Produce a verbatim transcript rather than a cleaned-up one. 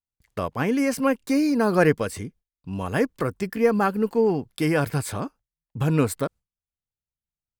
तपाईँले यसमा केही नगरेपछि मलाई प्रतिक्रिया माग्नुको केही अर्थ छ? भन्नुहोस् त?